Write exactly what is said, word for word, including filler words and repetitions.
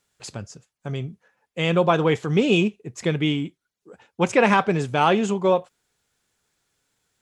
expensive. I mean, and oh, by the way, for me, it's going to be, what's going to happen is values will go up